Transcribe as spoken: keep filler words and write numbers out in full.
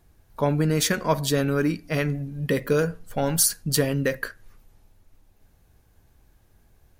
Combination of January and Decker forms Jan-Dec.